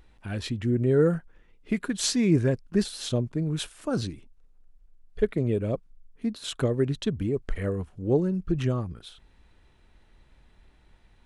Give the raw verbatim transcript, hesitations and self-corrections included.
As he drew nearer, he could see that this something was fuzzy. Picking it up, he discovered it to be a pair of woolen pajamas.